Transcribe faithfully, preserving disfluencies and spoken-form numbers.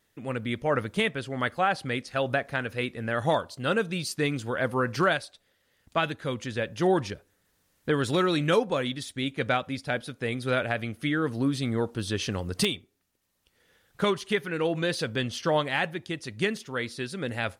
didn't want to be a part of a campus where my classmates held that kind of hate in their hearts. None of these things were ever addressed by the coaches at Georgia. There was literally nobody to speak about these types of things without having fear of losing your position on the team. Coach Kiffin and Ole Miss have been strong advocates against racism and have